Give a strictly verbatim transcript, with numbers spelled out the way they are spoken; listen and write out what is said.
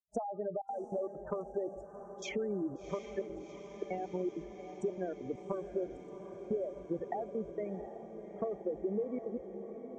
talking about, you know, the perfect tree, the perfect family dinner, the perfect gift, with everything perfect. And maybe